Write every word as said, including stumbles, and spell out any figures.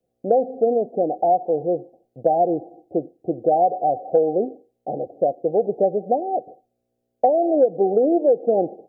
No sinner can offer his body to, to God as holy and acceptable because it's not. Only a believer can